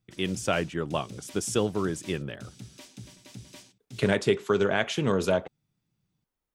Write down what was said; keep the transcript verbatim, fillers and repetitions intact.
inside your lungs. The silver is in there. Can I take further action, or is that